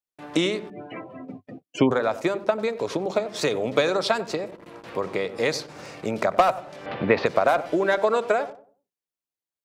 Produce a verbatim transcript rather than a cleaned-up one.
y su relación también con su mujer, según Pedro Sánchez, porque es incapaz de separar una con otra,